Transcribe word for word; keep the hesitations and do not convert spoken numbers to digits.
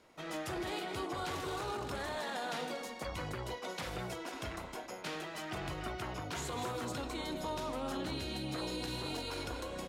Someone's looking for a lead.